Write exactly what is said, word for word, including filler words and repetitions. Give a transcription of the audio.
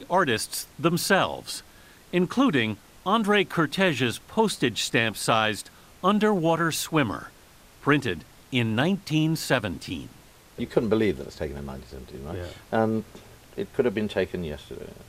artists themselves, including Andre Kertész's postage stamp-sized Underwater Swimmer, printed in nineteen seventeen. You couldn't believe that it was taken in nineteen seventeen, right? Yeah. And it could have been taken yesterday.